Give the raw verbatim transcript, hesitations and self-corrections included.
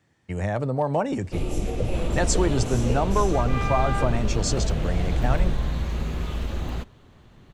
you have and the more money you keep. NetSuite is the number one cloud financial system, bringing accounting